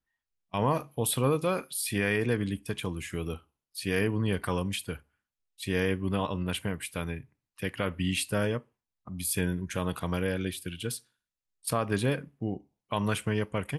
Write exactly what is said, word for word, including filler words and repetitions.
Ama o sırada da C I A ile birlikte çalışıyordu. C I A bunu yakalamıştı. C I A buna anlaşma yapmıştı. Hani tekrar bir iş daha yap. Biz senin uçağına kamera yerleştireceğiz. Sadece bu anlaşmayı yaparken